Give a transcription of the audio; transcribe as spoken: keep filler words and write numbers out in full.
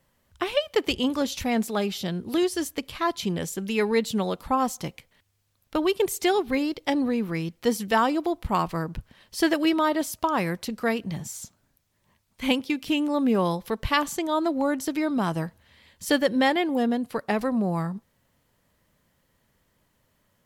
I hate that the English translation loses the catchiness of the original acrostic, but we can still read and reread this valuable proverb so that we might aspire to greatness. Thank you, King Lemuel, for passing on the words of your mother so that men and women forevermore